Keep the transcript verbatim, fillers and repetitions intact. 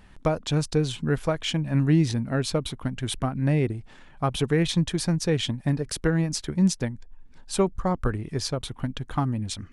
But just as reflection and reason are subsequent to spontaneity, observation to sensation, and experience to instinct, so property is subsequent to communism.